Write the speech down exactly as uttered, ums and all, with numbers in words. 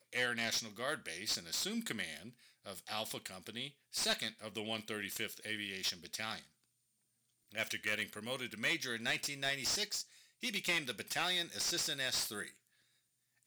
Air National Guard Base and assumed command of Alpha Company, second of the one thirty-fifth Aviation Battalion. After getting promoted to major in nineteen ninety-six, he became the Battalion Assistant S three.